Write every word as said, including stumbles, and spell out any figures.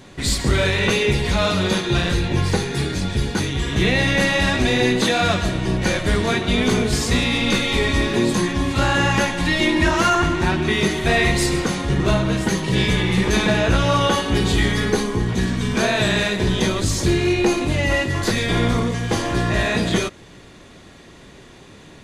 Spray colored lenses, the image of everyone you see is reflecting a happy face. Love is the key that opens you, then you'll see it too, and you'll